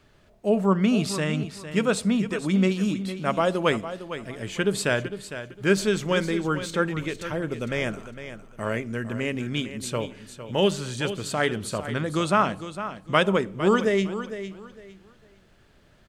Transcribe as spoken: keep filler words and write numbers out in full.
over me, over saying, me, saying, give us meat give that us we may eat. We may now, by the way, now, by the way I, I should have said, said this is when they were when starting they were to get tired to get of the manna, of the manna. All right, and they're, all demanding, right, they're meat. demanding meat. And so, so Moses is just Moses beside himself. And then it goes on. By the way, were they...